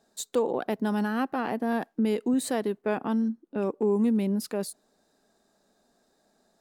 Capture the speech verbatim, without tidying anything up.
forstå, at når man arbejder med udsatte børn og unge mennesker,